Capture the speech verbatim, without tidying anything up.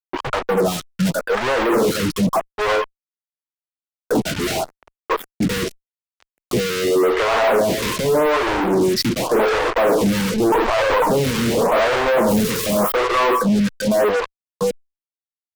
si pasó la para como un grupo para un grupo para uno, momento con nosotros, en un escenario